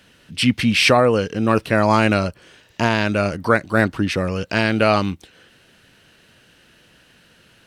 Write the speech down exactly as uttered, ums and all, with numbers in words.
G P Charlotte in North Carolina, and uh, Grand, Grand Prix Charlotte. And um,